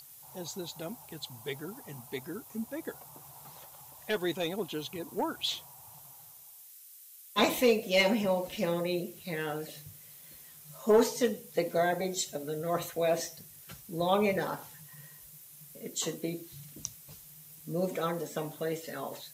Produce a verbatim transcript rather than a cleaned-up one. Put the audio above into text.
as this dump gets bigger and bigger and bigger. Everything will just get worse. I think Yamhill County has hosted the garbage of the Northwest long enough. It should be moved on to someplace else.